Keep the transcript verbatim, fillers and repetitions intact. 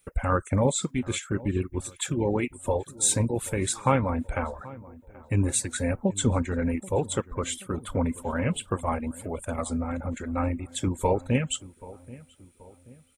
The power can also be distributed with two oh eight volt single-phase highline power. In this example, two hundred eight volts are pushed through twenty-four amps, providing four thousand nine hundred ninety-two volt amps.